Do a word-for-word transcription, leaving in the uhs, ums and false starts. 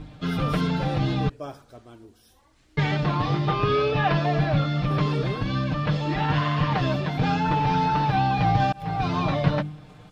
Barca Manus.